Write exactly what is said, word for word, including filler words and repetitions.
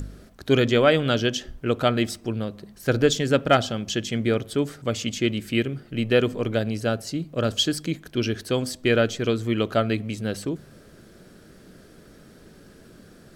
które działają na rzecz lokalnej wspólnoty. Serdecznie zapraszam przedsiębiorców, właścicieli firm, liderów organizacji oraz wszystkich, którzy chcą wspierać rozwój lokalnych biznesów